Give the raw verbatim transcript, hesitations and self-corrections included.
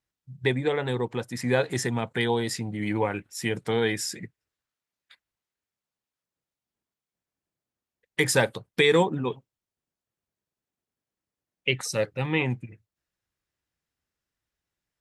debido a la neuroplasticidad, ese mapeo es individual, ¿cierto? Es, eh, exacto, pero lo, exactamente.